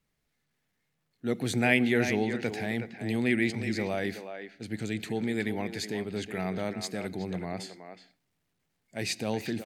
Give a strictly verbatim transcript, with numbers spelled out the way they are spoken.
Luke was nine years old at the time, and the only reason he's alive is because he told me that he wanted to stay with his granddad instead of going to Mass. I still feel